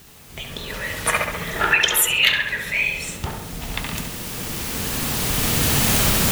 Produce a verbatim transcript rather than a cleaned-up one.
I knew it. I can see it on your face.